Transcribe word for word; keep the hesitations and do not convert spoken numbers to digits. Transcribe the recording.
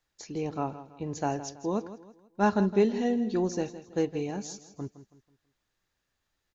Lehrer in Salzburg waren Wilhelm Joseph Revers und